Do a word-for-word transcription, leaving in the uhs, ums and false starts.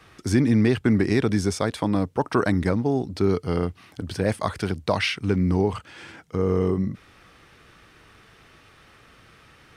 Zin in meer punt be, dat is de site van uh, Procter and Gamble, de, uh, het bedrijf achter Dash, Lenore. Uh,